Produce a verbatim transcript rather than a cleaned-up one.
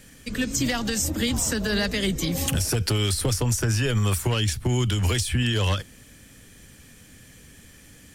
Avec le petit verre de spritz de l'apéritif. Cette soixante-seizième Foire Expo de Bressuire